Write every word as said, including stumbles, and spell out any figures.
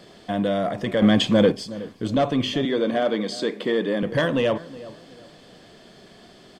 And uh, I think I mentioned that it's there's nothing shittier than having a sick kid. And apparently I